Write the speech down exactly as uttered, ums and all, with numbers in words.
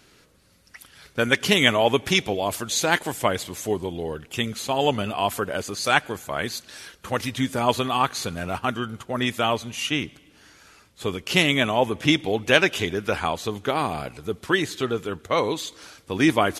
Then the king and all the people offered sacrifice before the Lord. King Solomon offered as a sacrifice twenty-two thousand oxen and one hundred twenty thousand sheep. So the king and all the people dedicated the house of God. The priests stood at their posts, the Levites